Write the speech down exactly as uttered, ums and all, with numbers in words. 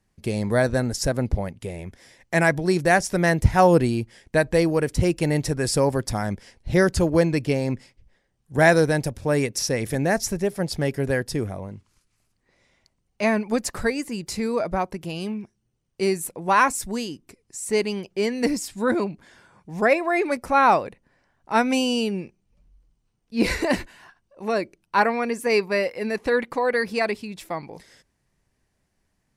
game rather than the seven-point game. And I believe that's the mentality that they would have taken into this overtime, here to win the game rather than to play it safe. And that's the difference maker there too, Helen. And what's crazy too about the game is last week, sitting in this room, Ray Ray McCloud. I mean, yeah, look, I don't want to say, but in the third quarter, he had a huge fumble.